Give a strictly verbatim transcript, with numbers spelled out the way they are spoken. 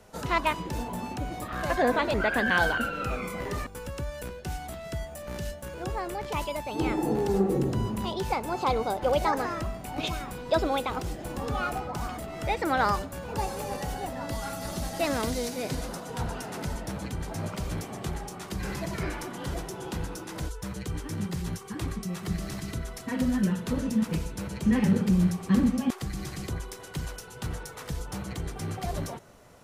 他家，他可能发现你在看他了吧？如何摸起来觉得怎样？嘿，医生，摸起来如何？有味道吗？有什么味道？这是什么龙？剑龙是不是？